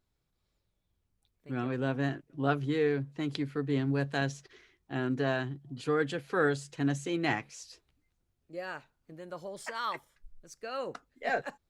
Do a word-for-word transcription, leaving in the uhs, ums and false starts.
Well, we love it. Love you. Thank you for being with us. And uh, Georgia first, Tennessee next. Yeah. And then the whole South. Let's go. Yes.